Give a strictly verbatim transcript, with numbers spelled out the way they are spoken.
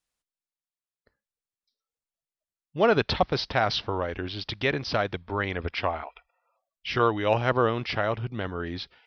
One of the toughest tasks for writers is to get inside the brain of a child. Sure, we all have our own childhood memories,